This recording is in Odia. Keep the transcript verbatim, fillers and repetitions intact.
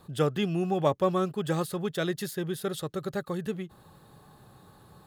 ଯଦି ମୁଁ ମୋ ବାପାମାଆଙ୍କୁ ଯାହାସବୁ ଚାଲିଚି ସେ ବିଷୟରେ ସତ କଥା କହିଦେବି...